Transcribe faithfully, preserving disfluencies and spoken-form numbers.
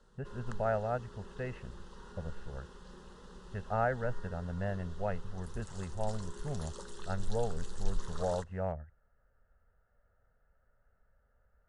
This is a biological station of a sort. His eye rested on the men in white who were busily hauling the puma on rollers towards the walled yard.